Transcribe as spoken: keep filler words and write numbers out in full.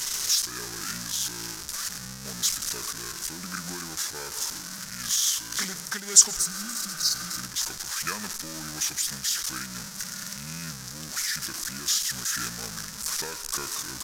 состояла из моноспектакля Ольга Григорьева «Фрак», из калейдоскопов. калейдоскопов Яна по его собственным стихотворениям и двух читок пьес Тимофея Мамлина. Так как